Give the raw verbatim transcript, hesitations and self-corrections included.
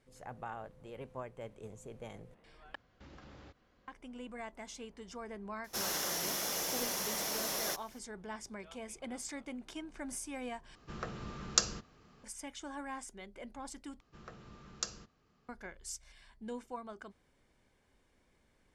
about the reported incident. Acting Labor Attaché to Jordan Marcos, Kuwait-based welfare officer Blas Marquez, and a certain Kim from Syria of sexual harassment and prostitute workers. No formal